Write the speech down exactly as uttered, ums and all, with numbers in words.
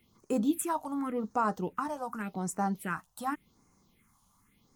Ediția cu numărul patru are loc la Constanța chiar